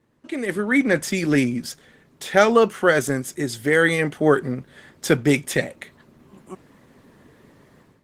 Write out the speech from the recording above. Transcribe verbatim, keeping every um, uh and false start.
If you're reading the tea leaves, telepresence is very important to big tech.